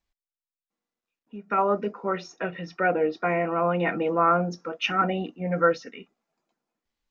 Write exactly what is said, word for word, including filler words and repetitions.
He followed the course of his brothers by enrolling at Milan's Bocconi University.